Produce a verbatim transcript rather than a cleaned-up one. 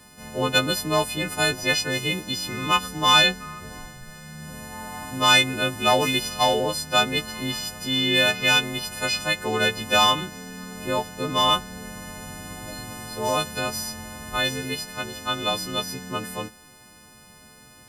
Und da müssen wir auf jeden Fall sehr schnell hin. Ich mach mal mein äh, Blaulicht aus, damit ich die Herren nicht verschrecke oder die Damen, wie auch immer. So, das eine Licht kann ich anlassen, das sieht man von